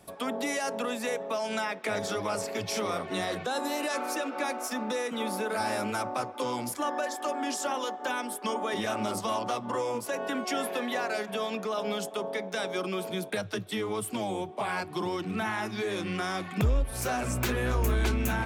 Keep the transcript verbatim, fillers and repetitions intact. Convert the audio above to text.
Студия друзей полна, как же вас хочу обнять. Доверять всем, как себе, невзирая на потом. Слабость, что мешала там, снова я назвал добром. С этим чувством я рожден, главное, чтоб когда вернусь, не спрятать его снова под грудь. На виногнутся стрелы на